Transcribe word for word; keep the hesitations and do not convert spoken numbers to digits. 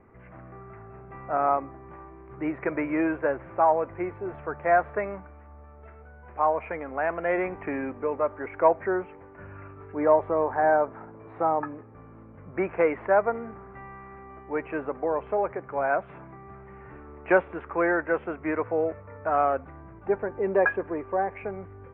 Um, these can be used as solid pieces for casting, polishing, and laminating to build up your sculptures. We also have some B K seven, which is a borosilicate glass, just as clear, just as beautiful, uh, different index of refraction,